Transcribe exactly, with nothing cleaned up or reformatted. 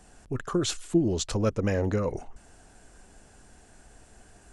would curse fools to let the man go.